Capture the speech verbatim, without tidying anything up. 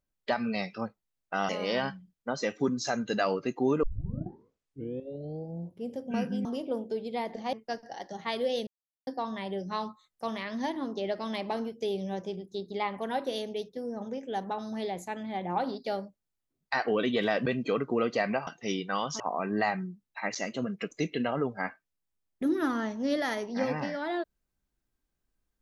trăm ngàn thôi. À, sẽ nó sẽ full xanh từ đầu tới cuối luôn. Kiến thức mới, kiến thức biết luôn. Tôi chỉ ra tôi thấy tụi hai đứa em con này được không, con này ăn hết không chị, rồi con này bao nhiêu tiền rồi thì chị chị làm con nói cho em đi, chứ không biết là bông hay là xanh hay là đỏ gì hết trơn. À ủa, vậy là bên chỗ Cù Lao Chàm đó thì nó họ làm hải sản cho mình trực tiếp trên đó luôn hả? Đúng rồi, nghĩa là vô à. cái gói đó